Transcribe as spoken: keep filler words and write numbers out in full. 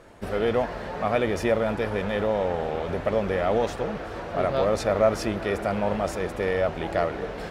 En febrero, más vale que cierre antes de enero, de, perdón, de agosto, para uh-huh. poder cerrar sin que esta norma esté aplicable.